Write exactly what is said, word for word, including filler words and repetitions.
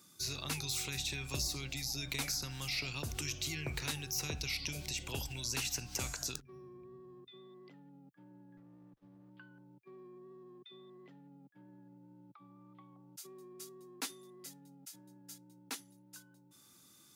Diese Angriffsfläche, was soll diese Gangstermasche? Hab durch Dealen keine Zeit, das stimmt, ich brauch nur sechzehn Takte.